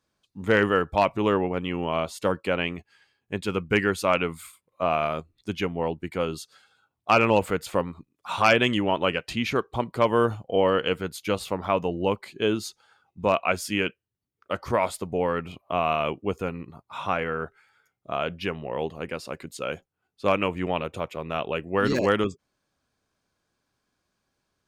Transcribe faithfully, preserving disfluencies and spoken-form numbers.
very, very popular when you uh, start getting into the bigger side of uh, the gym world, because I don't know if it's from hiding, you want like a t-shirt pump cover, or if it's just from how the look is, but I see it across the board uh, within higher uh, gym world, I guess I could say. So I don't know if you want to touch on that. Like where, yeah. where does